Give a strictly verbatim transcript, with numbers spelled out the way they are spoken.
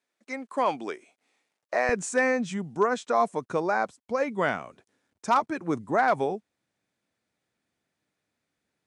and crumbly. Add sands you brushed off a collapsed playground. Top it with gravel